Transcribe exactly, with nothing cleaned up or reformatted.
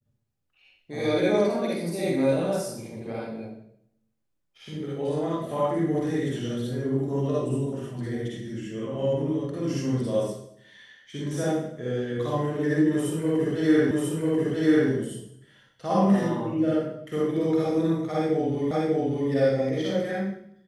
Öyle bir ortamda kimseye güvenemezsin çünkü bence. Şimdi o zaman farklı bir boyuta geçireceğim seni ve bu konuda uzun konuşmamız gerekecek diye düşünüyorum. Ama bunun hakkında düşünmemiz lazım. Şimdi sen e, kamyona gelemiyorsun ve o köpeğe yer ediyorsun ve o köpeğe yer ediyorsun. Tam Tamam. köprüden, köprüde o kadının kaybolduğu, kaybolduğu yerden geçerken